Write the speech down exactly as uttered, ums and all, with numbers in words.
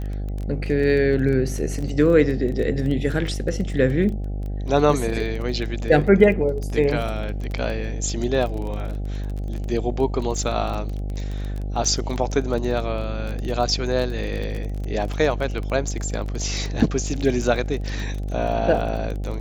Donc heu, le c cette vidéo est de est devenue virale, je sais pas si tu l'as vue? Non, non, mais oui, j'ai vu des, un peu gag, ouais, des cas, des cas similaires où euh, des robots commencent à, à se comporter de manière euh, irrationnelle et, et après, en fait, le problème, c'est que c'est impossible, impossible de les arrêter. Euh, donc